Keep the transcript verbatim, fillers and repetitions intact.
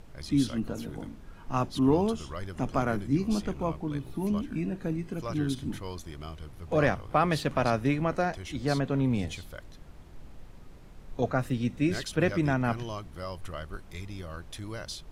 season telephone. Απλώς τα παραδείγματα που ακολουθούν είναι καλύτερα από τον ορισμό. Ωραία, πάμε σε παραδείγματα για μετωνυμίες. Ο καθηγητής πρέπει να αναπτύξει